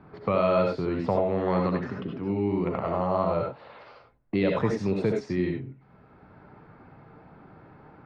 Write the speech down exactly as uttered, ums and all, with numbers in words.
se passe, ils s'en vont dans les trucs et tout. Voilà. Et après saison sept, c'est